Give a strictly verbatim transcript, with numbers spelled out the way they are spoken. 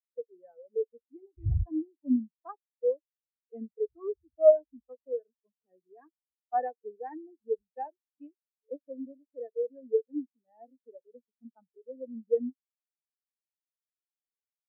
mucho cuidado. Lo que tiene que ver también con impacto entre todos y todas, un pacto de responsabilidad para cuidarnos y evitar que este virus respiratorio y otras enfermedades respiratorias que son tan propias del invierno